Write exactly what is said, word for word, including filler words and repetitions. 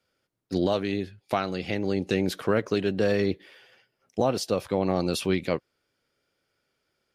Lovie finally handling things correctly today. A lot of stuff going on this week. I